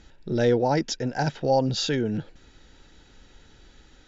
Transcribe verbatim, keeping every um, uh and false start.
Lay White in F one soon.